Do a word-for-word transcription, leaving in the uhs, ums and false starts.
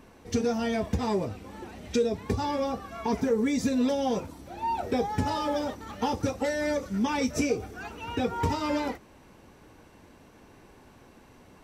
to the higher power, to the power of the risen Lord, the power of the Almighty, the power